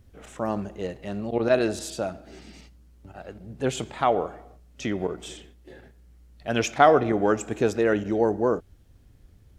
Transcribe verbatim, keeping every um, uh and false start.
from it. And Lord, that is, uh, uh, there's some power to your words. And there's power to your words because they are your word.